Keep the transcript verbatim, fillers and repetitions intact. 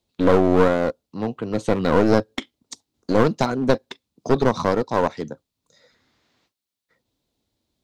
لو ممكن مثلا اقول لك، لو انت عندك قدرة خارقة واحدة